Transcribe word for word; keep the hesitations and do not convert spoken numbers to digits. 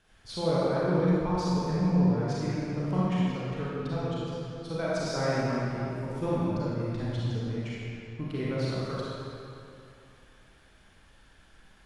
soil, that will make possible immobilized even the functions of pure intelligence, so that society might be the fulfillment of the intentions of nature, who gave us our first